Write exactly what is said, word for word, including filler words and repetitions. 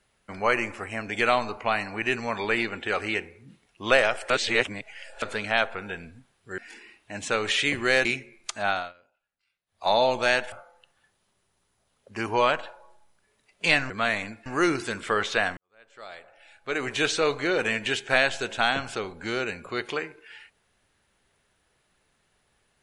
and waiting for him to get on the plane. We didn't want to leave until he had left. Something happened, and and so she read uh, all that. Do what? In remain. Ruth in First Samuel. That's right. But it was just so good, and it just passed the time so good and quickly.